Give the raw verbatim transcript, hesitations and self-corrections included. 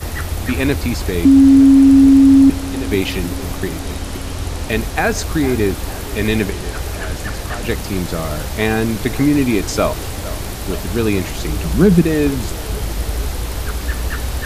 the N F T space, innovation and creativity. And as creative and innovative as these project teams are, and the community itself, with really interesting derivatives,